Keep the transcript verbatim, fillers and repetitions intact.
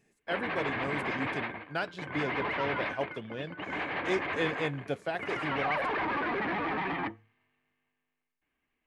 everybody knows that you can not just be a good player but help them win. It, and, and the fact that he went off